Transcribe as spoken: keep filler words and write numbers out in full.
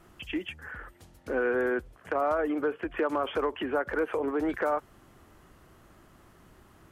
Ta inwestycja ma szeroki zakres, on wynika